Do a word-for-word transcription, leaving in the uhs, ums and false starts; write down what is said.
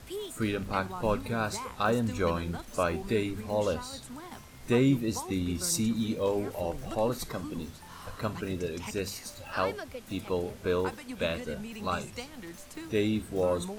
Freedom Pack podcast, I am joined by Dave Hollis. Dave is the C E O of Hollis Company, a company that exists to help people build better lives. Dave was